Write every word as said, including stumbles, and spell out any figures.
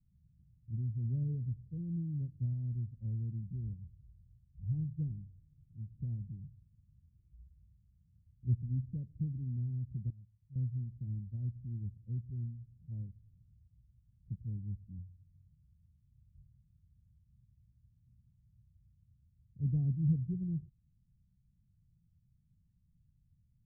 It is a way of affirming what God is already doing, has done, and shall do. With receptivity now to God's presence, I invite you with open hearts to pray with me. Oh God, you have given us